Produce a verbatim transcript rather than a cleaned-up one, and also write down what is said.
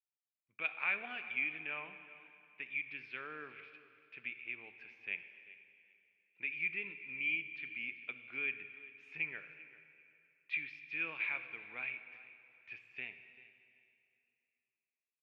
But I want you to know that you deserved to be able to sing. That you didn't need to be a good singer to still have the right to sing.